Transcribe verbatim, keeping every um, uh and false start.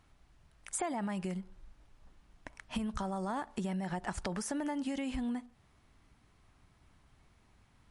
Сәлам, Айгөл. Һин ҡалала йәмәғәт автобусы менән йөрөйһеңме?